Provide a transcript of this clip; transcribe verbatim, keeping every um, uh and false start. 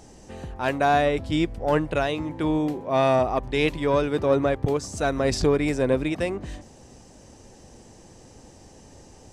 And I keep on trying to uh, update you all with all my posts and my stories and everything.